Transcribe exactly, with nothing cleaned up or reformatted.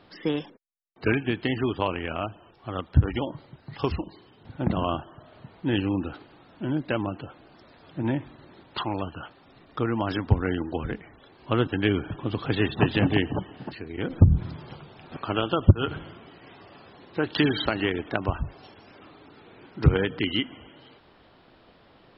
三。这里的真手套的呀，把它拍脚投送，看到啊，内容的，嗯，带嘛的，嗯，烫了的，各种马上保证用过的，我说真的，我说还是在现在这个，看到这是，这就是三节的单吧，这个地基。